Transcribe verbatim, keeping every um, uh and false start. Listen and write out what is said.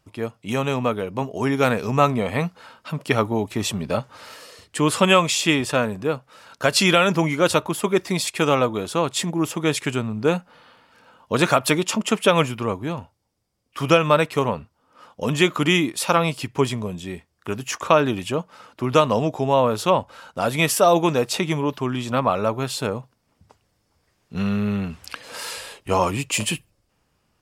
볼게요. 이연의 음악 앨범 오 일간의 음악여행 함께하고 계십니다. 조선영 씨 사연인데요. 같이 일하는 동기가 자꾸 소개팅 시켜달라고 해서 친구를 소개시켜줬는데 어제 갑자기 청첩장을 주더라고요. 두 달 만에 결혼. 언제 그리 사랑이 깊어진 건지 그래도 축하할 일이죠. 둘 다 너무 고마워해서 나중에 싸우고 내 책임으로 돌리지나 말라고 했어요. 음, 야, 이 진짜